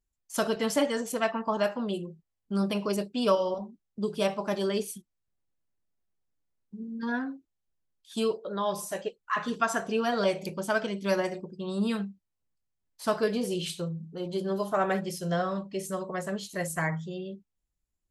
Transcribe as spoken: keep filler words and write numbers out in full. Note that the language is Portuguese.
Só que eu tenho certeza que você vai concordar comigo. Não tem coisa pior do que a época de eleição. Na- Que o, nossa, que, aqui passa trio elétrico. Sabe aquele trio elétrico pequenininho? Só que eu desisto. Eu digo, não vou falar mais disso, não, porque senão eu vou começar a me estressar aqui.